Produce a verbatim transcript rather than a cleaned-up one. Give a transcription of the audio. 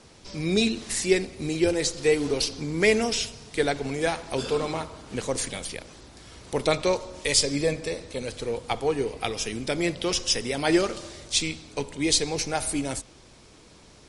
mil cien millones de euros menos que la comunidad autónoma mejor financiada. Por tanto, es evidente que nuestro apoyo a los ayuntamientos sería mayor si obtuviésemos una financiación